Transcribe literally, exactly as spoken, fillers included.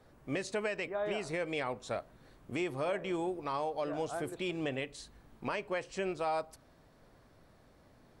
Mister Vaidik, yeah, please yeah. hear me out, sir. We've heard you now almost yeah, fifteen minutes. My questions are